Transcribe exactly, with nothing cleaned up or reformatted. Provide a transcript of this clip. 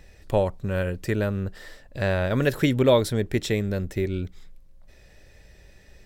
partner, till en, eh, ja, men ett skivbolag som vill pitcha in den till